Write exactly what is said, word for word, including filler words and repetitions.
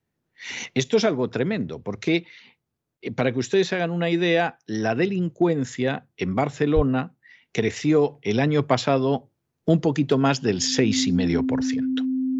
Esto es algo tremendo, porque, para que ustedes hagan una idea, la delincuencia en Barcelona creció el año pasado un poquito más del seis coma cinco por ciento.